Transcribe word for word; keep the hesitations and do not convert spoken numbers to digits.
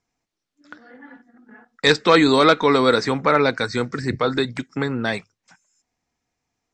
Esto ayudó a la colaboración para la canción principal de Judgment Night.